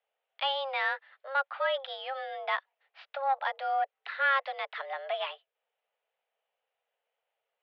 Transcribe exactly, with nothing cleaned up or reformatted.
ꯑꯩꯅ ꯃꯈꯣꯏꯒꯤ ꯌꯨꯝꯗ ꯁ꯭ꯇꯣꯞ ꯑꯗꯨ ꯊꯥꯗꯨꯅ ꯊꯝꯂꯝꯕ ꯌꯥꯏ꯫